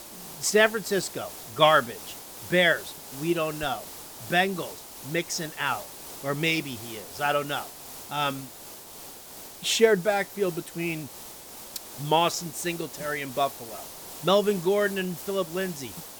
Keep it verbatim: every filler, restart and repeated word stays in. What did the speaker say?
San Francisco, garbage. Bears, we don't know. Bengals, Mixon out. Or maybe he is. I don't know. Um, shared backfield between Moss and Singletary and Buffalo. Melvin Gordon and Phillip Lindsay.